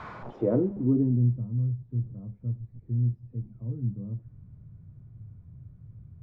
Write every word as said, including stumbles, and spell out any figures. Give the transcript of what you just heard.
Tschern wurde in dem damals zur Grafschaft Königsegg-Aulendorf